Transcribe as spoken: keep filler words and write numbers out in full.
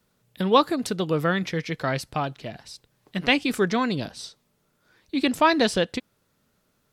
And welcome to the Laverne Church of Christ podcast. And thank you for joining us. You can find us at two